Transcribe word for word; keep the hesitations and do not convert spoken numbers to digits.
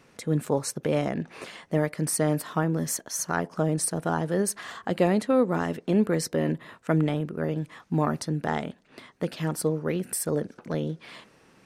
to enforce the ban. There are concerns homeless cyclone survivors are going to arrive in Brisbane from neighbouring Moreton Bay. The council recently